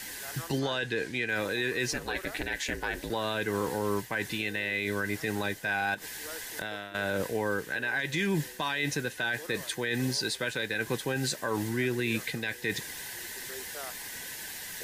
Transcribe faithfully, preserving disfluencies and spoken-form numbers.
blood, you know, it isn't like a connection by blood or, or by D N A or anything like that. Uh, or and I do buy into the fact that twins, especially identical twins, are really connected